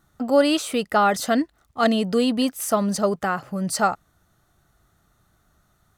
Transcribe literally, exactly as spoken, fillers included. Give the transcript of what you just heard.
गोरी स्वीकार्छन् अनि दुईबिच सम्झौता हुन्छ।